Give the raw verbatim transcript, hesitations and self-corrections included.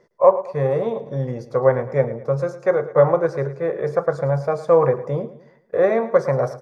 Ok, listo, bueno, entiendo. Entonces, que podemos decir que esta persona está sobre ti, eh, pues en las